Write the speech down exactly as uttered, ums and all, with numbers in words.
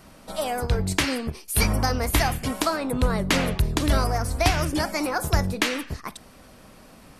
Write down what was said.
Airworks gloom, sitting by myself, confined to my room. When all else fails, nothing else left to do. I